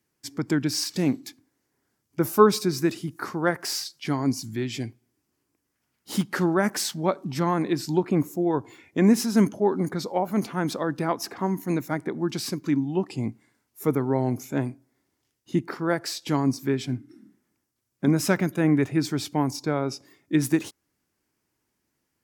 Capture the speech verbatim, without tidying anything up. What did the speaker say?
but they're distinct. The first is that he corrects John's vision. He corrects what John is looking for. And this is important because oftentimes our doubts come from the fact that we're just simply looking for the wrong thing. He corrects John's vision. And the second thing that his response does is that he